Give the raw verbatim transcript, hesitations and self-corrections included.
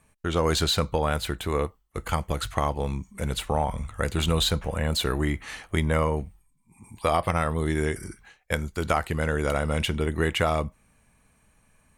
there's always a simple answer to a, a complex problem, and it's wrong, right? There's no simple answer. We we know the Oppenheimer movie and the documentary that I mentioned did a great job